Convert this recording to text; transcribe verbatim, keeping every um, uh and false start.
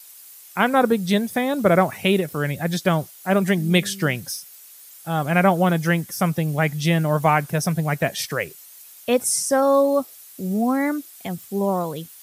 I'm not a big gin fan, but I don't hate it for any. I just don't. I don't drink mixed drinks, um, and I don't want to drink something like gin or vodka, something like that straight. It's so warm and florally.